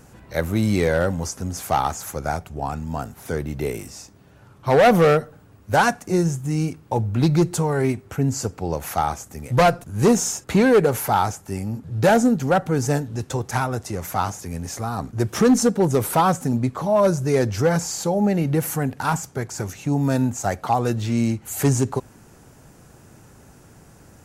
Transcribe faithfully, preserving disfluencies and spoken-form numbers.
Every year, Muslims fast for that one month, thirty days. However, that is the obligatory principle of fasting. But this period of fasting doesn't represent the totality of fasting in Islam. The principles of fasting, because they address so many different aspects of human psychology, physical